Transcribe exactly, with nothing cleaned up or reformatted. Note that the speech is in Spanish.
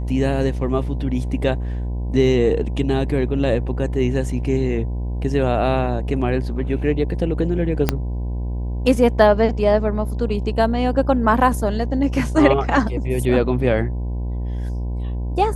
vestida de forma futurística, de que nada que ver con la época, te dice así que, que se va a quemar el súper. Yo creería que está loca y no le haría caso. Y si está vestida de forma futurística, medio que con más razón le tenés que hacer No, es caso. que yo, yo voy a confiar. Ya